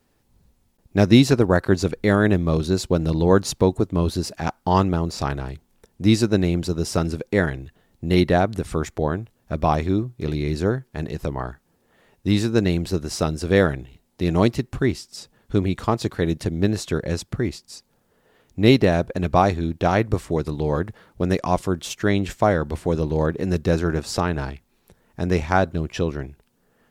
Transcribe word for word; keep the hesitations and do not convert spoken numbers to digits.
Now these are the records of Aaron and Moses when the Lord spoke with Moses at, on Mount Sinai. These are the names of the sons of Aaron: Nadab the firstborn, Abihu, Eleazar, and Ithamar. These are the names of the sons of Aaron, the anointed priests, whom he consecrated to minister as priests. Nadab and Abihu died before the Lord when they offered strange fire before the Lord in the desert of Sinai, and they had no children.